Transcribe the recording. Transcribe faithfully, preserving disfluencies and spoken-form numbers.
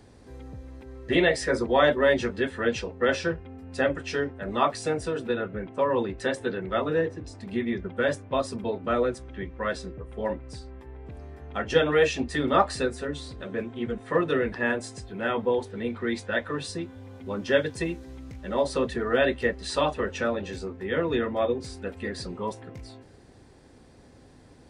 D NEXT has a wide range of differential pressure, temperature, and knock sensors that have been thoroughly tested and validated to give you the best possible balance between price and performance. Our Generation two knock sensors have been even further enhanced to now boast an increased accuracy, longevity, and also to eradicate the software challenges of the earlier models that gave some ghost codes.